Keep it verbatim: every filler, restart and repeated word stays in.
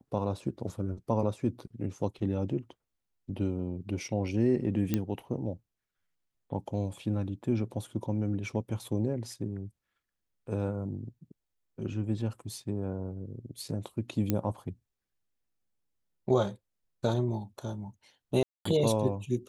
par la suite, enfin même par la suite, une fois qu'elle est adulte, de, de changer et de vivre autrement. Donc en finalité, je pense que quand même les choix personnels, c'est, euh, je vais dire que c'est euh, c'est un truc qui vient après. Ouais, carrément, carrément. Mais C'est après, est-ce que pas... tu